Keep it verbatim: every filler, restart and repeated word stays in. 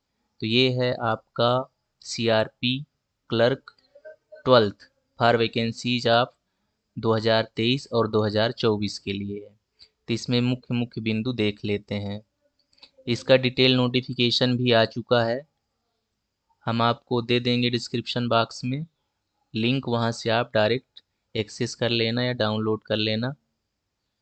तो ये है आपका C R P clerk twelfth for vacancies of दो हज़ार तेईस और दो हज़ार चौबीस के लिए है। तो इसमें मुख्य मुख्य बिंदु देख लेते हैं। इसका डिटेल नोटिफिकेशन भी आ चुका है, हम आपको दे देंगे डिस्क्रिप्शन बॉक्स में लिंक, वहाँ से आप डायरेक्ट एक्सेस कर लेना या डाउनलोड कर लेना।